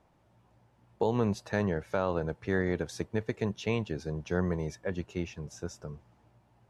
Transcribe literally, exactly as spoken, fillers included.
Bullmann's tenure fell in a period of significant changes in Germany's education system.